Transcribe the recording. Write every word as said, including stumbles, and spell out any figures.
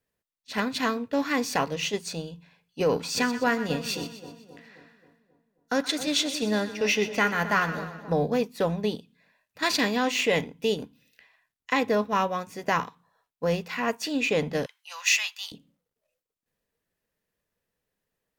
常常都和小的事情有相关联系。而这件事情呢，就是加拿大呢某位总理，他想要选定爱德华王子岛为他竞选的游说地。